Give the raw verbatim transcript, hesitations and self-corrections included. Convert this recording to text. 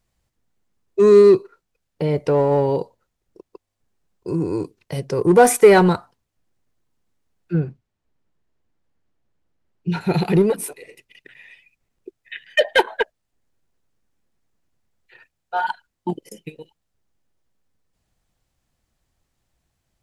う、えっと、う、えっと、うば捨て山。うん。ありますね。あ、そうですよ。